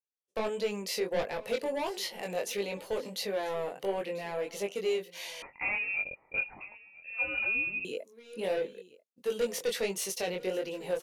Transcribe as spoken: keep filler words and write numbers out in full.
responding to what our people want, and that's really important to our board and our executive. You know, the links between sustainability and health